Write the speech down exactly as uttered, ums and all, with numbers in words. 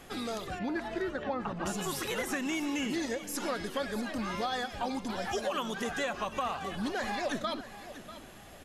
Munisikilize kwanza bwana. Usisikilize nini? Mimi siko na defend mtu mbaya au mtu mbaya. Uko na mtetea papa. Mimi naelewa kama